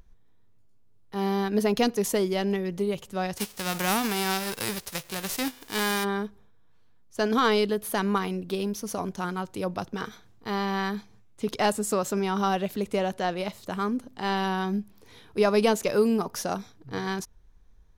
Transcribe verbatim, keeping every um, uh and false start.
Uh, men sen kan jag inte säga nu direkt vad jag tyckte var bra, men jag utvecklades ju. Uh, sen har han ju lite så här mind games och sånt har han alltid jobbat med. Uh, tyck, alltså så som jag har reflekterat över i efterhand. Uh, och jag var ju ganska ung också. Uh,